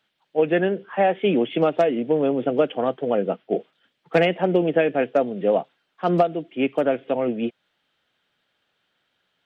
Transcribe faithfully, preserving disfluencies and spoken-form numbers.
어제는 하야시 요시마사 일본 외무상과 전화통화를 갖고 북한의 탄도미사일 발사 문제와 한반도 비핵화 달성을 위해